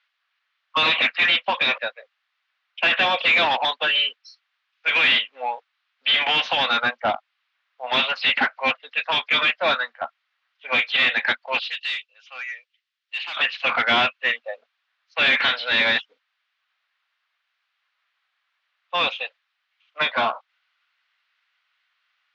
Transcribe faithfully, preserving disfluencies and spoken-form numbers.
まあなんか急にっぽくなっちゃって。埼玉県がもう本当に、すごいもう貧乏そうななんか、もう貧しい格好をしてて、東京の人はなんか、すごい綺麗な格好をしててみたいな、そういう差別とかがあってみたいな、そういう感じの映画です。そうですね。なんか、